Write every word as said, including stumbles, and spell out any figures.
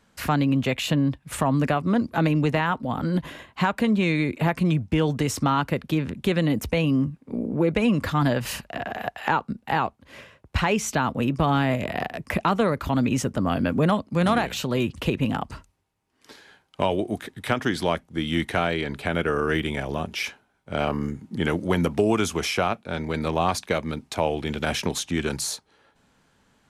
funding injection from the government? I mean, without one, how can you how can you build this market? Give, given it's being we're being kind of uh, out outpaced, aren't we, by uh, other economies at the moment? We're not we're not yeah. actually keeping up. Oh, well, c- countries like the U K and Canada are eating our lunch. Um, you know, when the borders were shut and when the last government told international students